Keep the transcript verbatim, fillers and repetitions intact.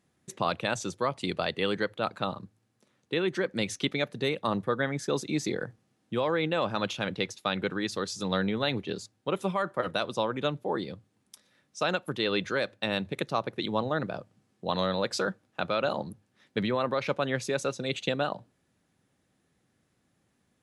This podcast is brought to you by Daily Drip dot com. Daily Drip makes keeping up to date on programming skills easier. You already know how much time it takes to find good resources and learn new languages. What if the hard part of that was already done for you? Sign up for Daily Drip and pick a topic that you want to learn about. Want to learn Elixir? How about Elm? Maybe you want to brush up on your C S S and H T M L.